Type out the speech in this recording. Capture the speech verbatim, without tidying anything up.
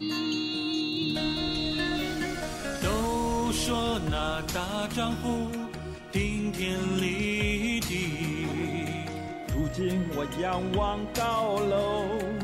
都说那大丈夫顶天立地，如今我仰望高楼。